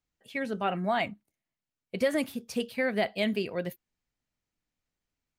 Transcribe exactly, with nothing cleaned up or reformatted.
here's the bottom line. It doesn't take care of that envy or the